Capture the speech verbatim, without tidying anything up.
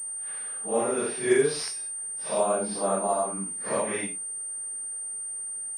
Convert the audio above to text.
One of the first times my mum got me